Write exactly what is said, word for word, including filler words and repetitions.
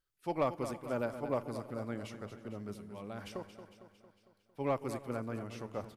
Foglalkozik vele, foglalkoznak vele nagyon sokat a különböző vallások, foglalkozik vele nagyon sokat